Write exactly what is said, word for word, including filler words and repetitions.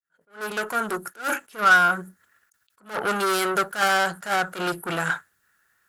un hilo conductor que va como uniendo cada, cada película.